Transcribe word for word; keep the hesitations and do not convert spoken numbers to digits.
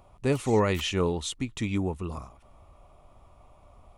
Therefore I shall speak to you of love.